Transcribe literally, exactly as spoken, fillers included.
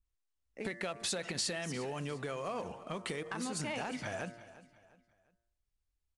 Pick up Second Samuel and you'll go, oh, okay, this isn't that bad.